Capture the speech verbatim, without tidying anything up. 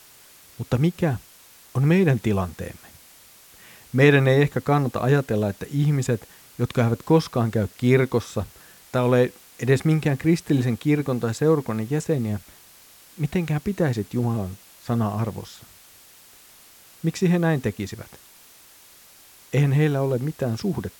Mutta mikä on meidän tilanteemme? Meidän ei ehkä kannata ajatella, että ihmiset, jotka eivät koskaan käy kirkossa tai ole edes minkään kristillisen kirkon tai seurakunnan jäseniä, mitenkään pitäisit Jumalan sanaa arvossa. Miksi he näin tekisivät? Eihän heillä ole mitään suhdetta